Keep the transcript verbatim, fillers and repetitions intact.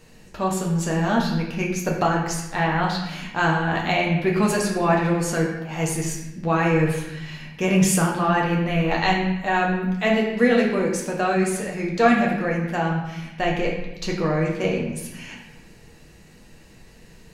possums out and it keeps the bugs out, uh, and because it's white it also has this way of getting sunlight in there, and um, and it really works for those who don't have a green thumb. They get to grow things.